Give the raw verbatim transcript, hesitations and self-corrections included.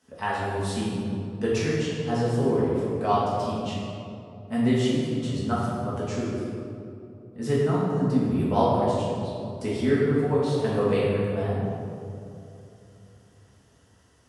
As we have seen, the Church has authority from God to teach, and if she teaches nothing but the truth, is it not the duty of all Christians to hear her voice and obey her command?